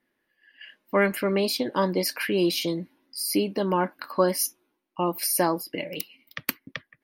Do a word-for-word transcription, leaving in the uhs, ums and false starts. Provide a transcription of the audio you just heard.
For information on this creation, see the Marquess of Salisbury.